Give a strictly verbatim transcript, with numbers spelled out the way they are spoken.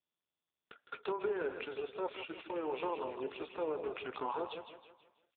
Kto wie, czy zostawszy Twoją żoną, nie przestałaby Cię kochać?